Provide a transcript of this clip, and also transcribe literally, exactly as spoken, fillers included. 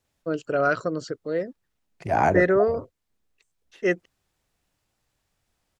con el trabajo no se puede, Claro, claro. pero he